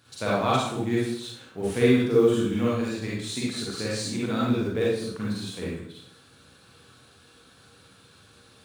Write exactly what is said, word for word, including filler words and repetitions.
So ask for gifts or favor those who do not hesitate to seek success even under the beds of princes' favors.